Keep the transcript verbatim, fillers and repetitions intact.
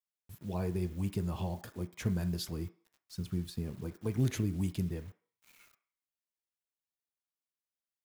why they've weakened the Hulk like tremendously since we've seen him, like like literally weakened him.